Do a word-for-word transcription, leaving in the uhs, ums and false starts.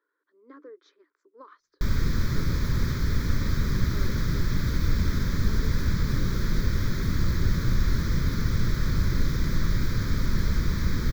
Another chance lost.